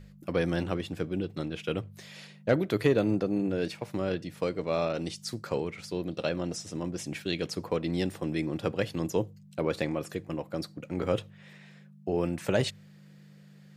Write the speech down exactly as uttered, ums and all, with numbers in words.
Aber immerhin habe ich einen Verbündeten an der Stelle. Ja gut, okay, dann, dann ich hoffe mal, die Folge war nicht zu chaotisch. So mit drei Mann ist es immer ein bisschen schwieriger zu koordinieren, von wegen Unterbrechen und so. Aber ich denke mal, das kriegt man auch ganz gut angehört. Und vielleicht